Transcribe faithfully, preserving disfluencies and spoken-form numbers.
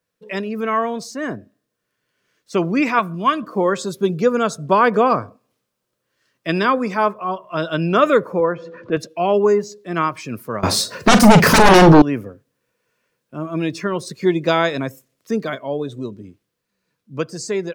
and even our own sin. So we have one course that's been given us by God. And now we have a, a, another course that's always an option for us. Not to become an unbeliever. I'm an eternal security guy, and I think I always will be. But to say that